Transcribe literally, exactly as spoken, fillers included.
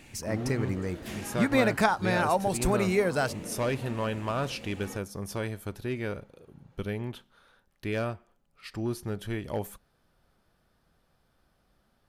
Activity League. You being a cop, man, almost twenty years. I... solche neuen Maßstäbe setzt und solche Verträge bringt, der stoßt natürlich auf